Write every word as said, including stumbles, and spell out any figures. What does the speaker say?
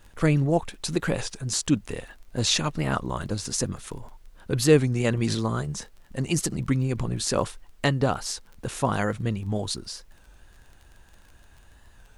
Crane walked to the crest and stood there, as sharply outlined as the semaphore, observing the enemy's lines, and instantly bringing upon himself and us the fire of many Mausers.